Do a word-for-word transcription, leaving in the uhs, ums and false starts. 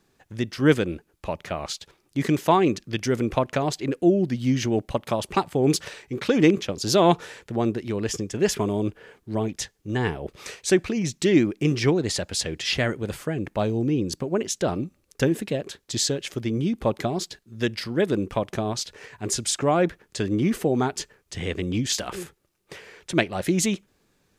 The Driven Podcast. You can find The Driven Podcast in all the usual podcast platforms, including, chances are, the one that you're listening to this one on right now. So please do enjoy this episode, share it with a friend by all means. But when it's done, don't forget to search for the new podcast, The Driven Podcast, and subscribe to the new format to hear the new stuff. To make life easy,